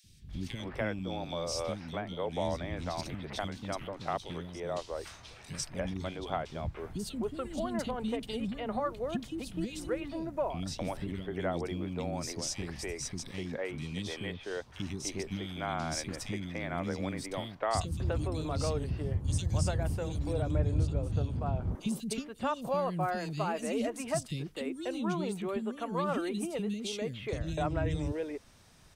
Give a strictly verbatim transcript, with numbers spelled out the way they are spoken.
We kind of threw him a, a slant and go ball in the end zone. He just kind of jumped on top of a kid. I was like, that's my new high jumper. With some pointers on technique and hard work, he keeps raising the bar. And once he figured out what he was doing, he went six six, six eight, and then this year he hit six nine, and then six ten. I was like, when is he going to stop? seven foot was my goal this year. Once I got seven foot, I made a new goal, seven five. He's the top qualifier in five A as he heads to state and really enjoys the camaraderie he and his teammates share. I'm not even really